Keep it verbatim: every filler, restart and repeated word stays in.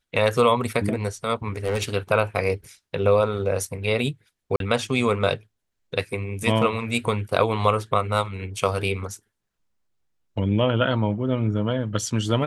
يعني طول عمري فاكر إن السمك ما بيتعملش غير ثلاث حاجات، اللي هو السنجاري والمشوي والمقلي. لكن زيت اه الليمون دي كنت أول مرة أسمع عنها من شهرين مثلا. والله لا، موجودة من زمان بس مش زمان